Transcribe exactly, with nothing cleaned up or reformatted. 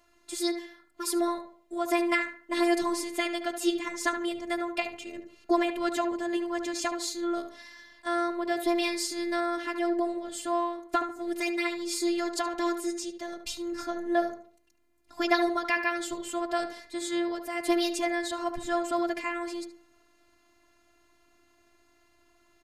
就是为什么我在那，那还有同时在那个祭坛上面的那种感觉。过没多久，我的灵魂就消失了。嗯，我的催眠师呢，他就问我说，仿佛在那一世又找到自己的平衡了。回到我们刚刚所说的，就是我在催眠前的时候，不是有说我的开朗性